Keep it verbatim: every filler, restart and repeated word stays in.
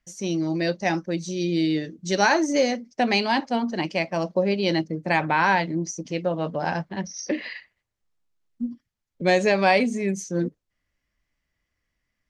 Assim, o meu tempo de, de lazer também não é tanto, né? Que é aquela correria, né? Tem trabalho, não sei o que, blá blá blá. Mas é mais isso.